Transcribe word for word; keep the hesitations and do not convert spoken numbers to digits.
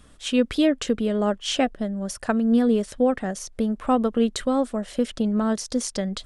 She appeared to be a large ship and was coming nearly athwart us, being probably twelve or fifteen miles distant.